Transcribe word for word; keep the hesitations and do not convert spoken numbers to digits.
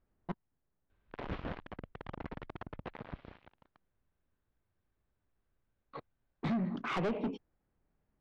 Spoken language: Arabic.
حاجات كتير